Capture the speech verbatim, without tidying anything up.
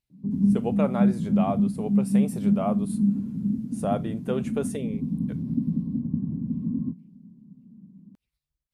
se eu vou para análise de dados, se eu vou para ciência de dados, sabe? Então, tipo assim,